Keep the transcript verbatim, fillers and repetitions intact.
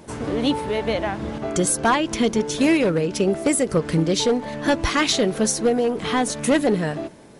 Despite her deteriorating physical condition, her passion for swimming has driven her.